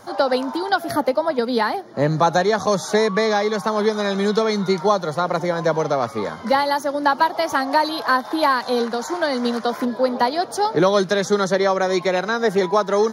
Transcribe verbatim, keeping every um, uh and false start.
Minuto veintiuno, fíjate cómo llovía, ¿eh? Empataría José Vega, ahí lo estamos viendo en el minuto veinticuatro, estaba prácticamente a puerta vacía. Ya en la segunda parte, Sangali hacía el dos uno en el minuto cincuenta y ocho. Y luego el tres uno sería obra de Iker Hernández y el cuatro uno...